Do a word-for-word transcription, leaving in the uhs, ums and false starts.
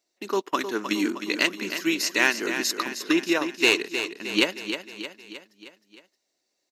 technical point of view, the M P three standard is completely outdated, and yet,